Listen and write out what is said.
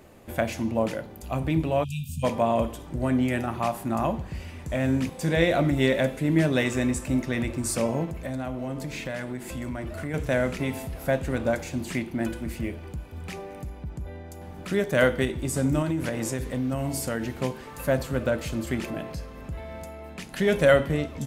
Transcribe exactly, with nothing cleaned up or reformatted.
Fashion blogger. I've been blogging for about one year and a half now, and today I'm here at Premier Laser and Skin Clinic in Soho, and I want to share with you my cryotherapy fat reduction treatment with you. Cryotherapy is a non-invasive and non-surgical fat reduction treatment. Cryotherapy